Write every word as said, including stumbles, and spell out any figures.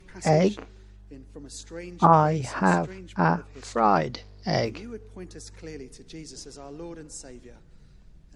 egg. I have a fried egg. You would point us clearly to Jesus as our Lord and Saviour.